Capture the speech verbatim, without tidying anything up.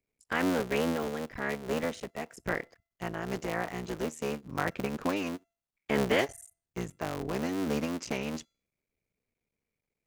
I'm Lorraine Nolan Card, leadership expert. And I'm Adara Angelucci, marketing queen. And this is the Women Leading Change